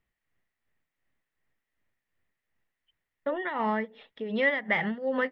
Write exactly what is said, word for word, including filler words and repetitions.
Đúng rồi, kiểu như là bạn mua mấy